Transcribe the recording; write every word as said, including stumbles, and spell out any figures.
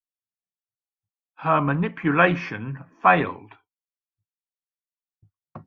Her manipulation failed.